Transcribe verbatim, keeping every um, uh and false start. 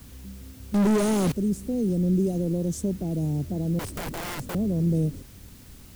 un día triste y en un día doloroso para, para nuestro país, ¿no? Donde